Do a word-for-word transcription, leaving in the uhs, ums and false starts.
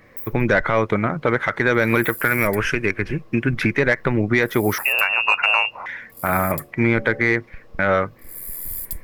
এরকম দেখা হতো না, তবে খাকিদা বেঙ্গল চ্যাপ্টার আমি অবশ্যই দেখেছি। কিন্তু জিতের একটা মুভি আছে, আহ তুমি ওটাকে আহ